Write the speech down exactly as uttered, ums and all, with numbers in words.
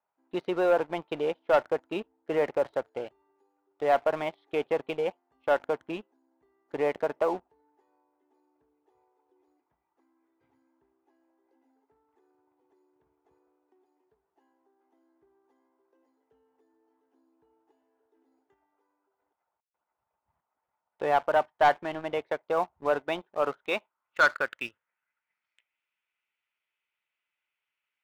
किसी भी वर्कबेंच के लिए शॉर्टकट की क्रिएट कर सकते हैं। तो यहाँ पर मैं स्केचर के लिए शॉर्टकट की क्रिएट करता हूँ। तो यहाँ पर आप स्टार्ट मेनू में देख सकते हो वर्कबेंच और उसके शॉर्टकट की।